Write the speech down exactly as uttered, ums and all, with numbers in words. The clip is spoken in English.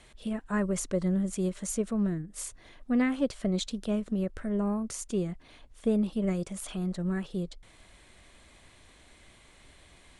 Here I whispered in his ear for several minutes. When I had finished, he gave me a prolonged stare. Then he laid his hand on my head.